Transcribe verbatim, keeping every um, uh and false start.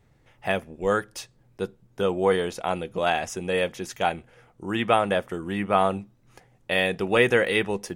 have worked the, the Warriors on the glass, and they have just gotten rebound after rebound. And the way they're able to